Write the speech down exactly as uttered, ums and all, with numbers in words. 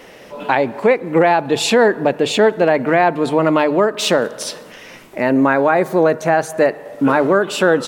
I quick grabbed a shirt, but the shirt that I grabbed was one of my work shirts. And my wife will attest that my work shirts